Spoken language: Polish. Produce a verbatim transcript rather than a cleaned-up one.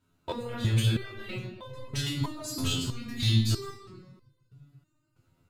W razie przegranej otoczki po prostu przyzwoitych sińców.